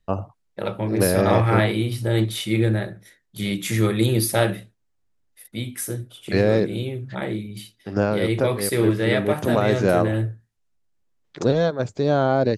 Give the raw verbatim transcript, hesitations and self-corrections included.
Ah, Aquela convencional é, raiz da antiga, né? De tijolinho, sabe? Fixa, é, tijolinho, raiz. E não, eu aí qual que também, eu você usa? Aí é prefiro muito mais apartamento, ela. né? É, mas tem a área